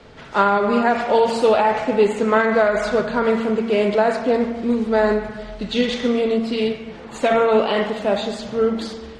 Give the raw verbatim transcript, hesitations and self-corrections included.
Uh, we have also activists among us who are coming from the gay and lesbian movement, the Jewish community, several anti-fascist groups,